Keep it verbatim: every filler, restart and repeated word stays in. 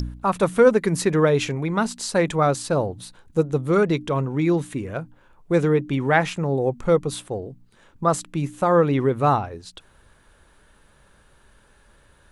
After further consideration, we must say to ourselves that the verdict on real fear, whether it be rational or purposeful, must be thoroughly revised.